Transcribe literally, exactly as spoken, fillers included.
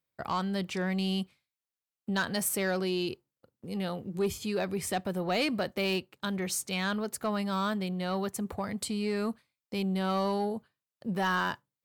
on the journey, not necessarily, you know, with you every step of the way, but they understand what's going on. They know what's important to you. They know that